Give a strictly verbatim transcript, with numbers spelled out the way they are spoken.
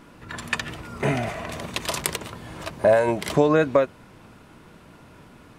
and pull it, but